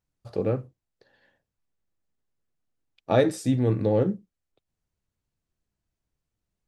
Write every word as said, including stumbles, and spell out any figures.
oder? Eins, sieben und neun.